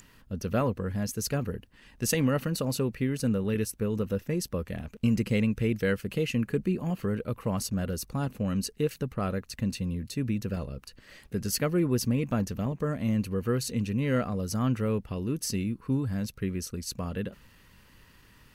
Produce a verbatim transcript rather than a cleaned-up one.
a developer has discovered. The same reference also appears in the latest build of the Facebook app, indicating paid verification could be offered across Meta's platforms if the product continued to be developed. The discovery was made by developer and reverse engineer Alessandro Paluzzi, who has previously spotted